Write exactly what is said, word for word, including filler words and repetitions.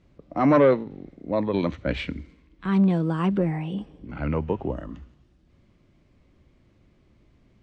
I'm on a, want a little information. I'm no library. I'm no bookworm.